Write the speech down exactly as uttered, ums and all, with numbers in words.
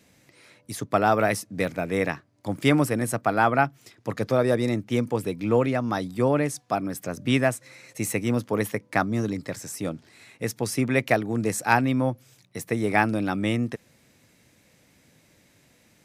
y su palabra es verdadera. Confiemos en esa palabra porque todavía vienen tiempos de gloria mayores para nuestras vidas si seguimos por este camino de la intercesión. Es posible que algún desánimo esté llegando en la mente.